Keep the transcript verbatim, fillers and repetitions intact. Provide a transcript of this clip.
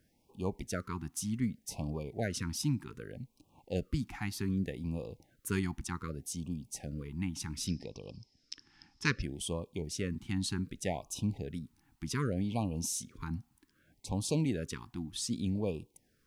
有比较高的几率成为外向性格的人，而避开声音的婴儿则有比较高的几率成为内向性格的人。再比如说，有些人天生比较亲和力，比较容易让人喜欢。从生理的角度，是因为